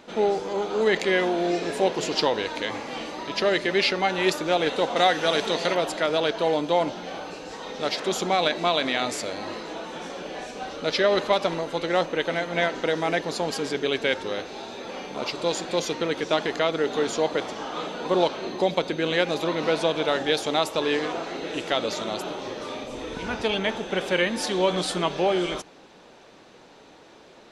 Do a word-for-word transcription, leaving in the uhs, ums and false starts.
U, uvijek je u, u fokusu čovjek. I čovjek je više manje isti, da li je to Prag, da li je to Hrvatska, da li je to London. Znači, tu su male, male nijanse. Znači, ja uvijek hvatam fotografiju prema, ne, prema nekom svom senzibilitetu. Je. Znači, to su, to su otprilike takvi kadrovi koji su opet vrlo kompatibilni jedna s drugim, bez obzira gdje su nastali i kada su nastali. Imate li neku preferenciju u odnosu na boju ili